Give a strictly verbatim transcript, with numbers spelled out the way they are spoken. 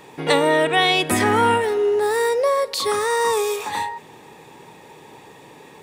อะไรทรมานใจ